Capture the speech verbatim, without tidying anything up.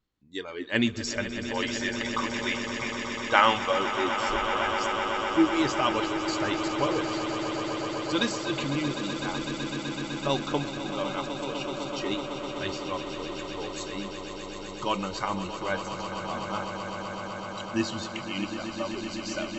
you know, any dissenting voices completely downvoted, who we established as the status quo. So this is a community that felt comfortable going after Flushhouse G, based on Twitch, Paul C, God knows how many threads. This was a community that felt it was acceptable.